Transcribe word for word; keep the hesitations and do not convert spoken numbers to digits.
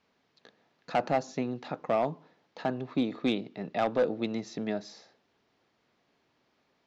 Kartar Singh Thakral, Tan Hwee Hwee and Albert Winsemius.